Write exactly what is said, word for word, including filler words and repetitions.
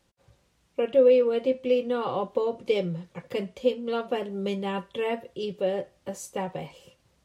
Rydw i wedi blino o bob dim ac yn teimlo fel mynadref i fy ystafell.